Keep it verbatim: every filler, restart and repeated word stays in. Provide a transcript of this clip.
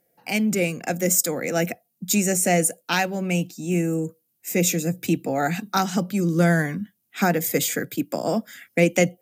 ending of this story. Like Jesus says, I will make you fishers of people, or I'll help you learn how to fish for people, right? That